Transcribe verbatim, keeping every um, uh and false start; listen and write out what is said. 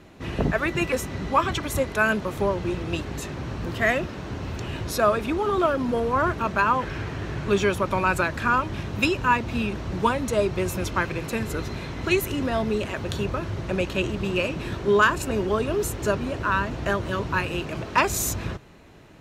Everything is one hundred percent done before we meet, okay? So if you want to learn more about leisure is wealth online dot com V I P one-day business private intensives, please email me at Makeba, M A K E B A, last name Williams, W I L L I A M S,